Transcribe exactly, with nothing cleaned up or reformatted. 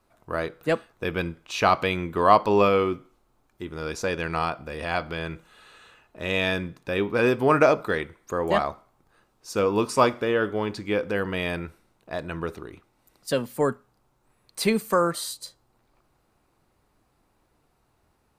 right? Yep. They've been shopping Garoppolo, even though they say they're not. They have been. And they, they've wanted to upgrade for a while. Yep. So it looks like they are going to get their man at number three. So for two first,